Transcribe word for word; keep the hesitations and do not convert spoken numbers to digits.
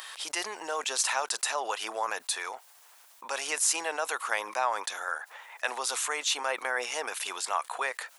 He didn't know just how to tell what he wanted to, but he had seen another Crane bowing to her, and was afraid she might marry him if he was not quick.